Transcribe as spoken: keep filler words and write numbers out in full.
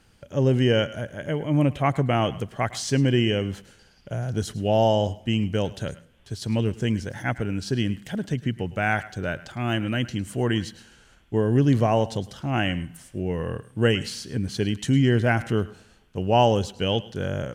Olivia, I, I, I want to talk about the proximity of uh, this wall being built to, to some other things that happened in the city, and kind of take people back to that time. The nineteen forties were a really volatile time for race in the city. Two years after the wall is built, uh,